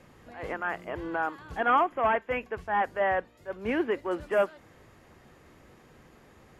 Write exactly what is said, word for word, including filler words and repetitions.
And I and um, and also I think the fact that the music was just